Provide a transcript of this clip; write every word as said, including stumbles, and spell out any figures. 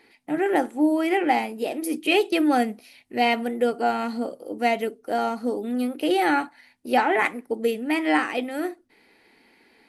nó rất là vui, rất là giảm stress cho mình, và mình được uh, hưởng và được uh, hưởng những cái uh, gió lạnh của biển mang lại nữa.